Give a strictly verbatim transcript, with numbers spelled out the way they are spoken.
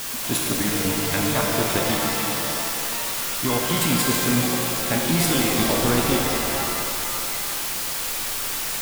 distributing and capture the heat. Your heating system can easily be operated